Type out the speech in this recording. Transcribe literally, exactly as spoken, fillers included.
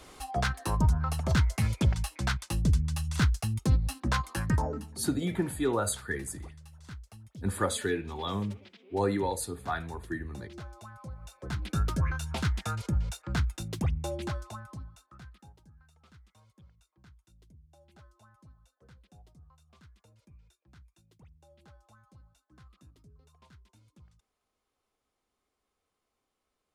So that you can feel less crazy and frustrated and alone, while you also find more freedom and make